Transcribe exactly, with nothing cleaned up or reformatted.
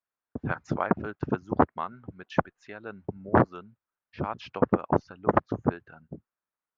Verzweifelt versucht man, mit speziellen Moosen Schadstoffe aus der Luft zu filtern.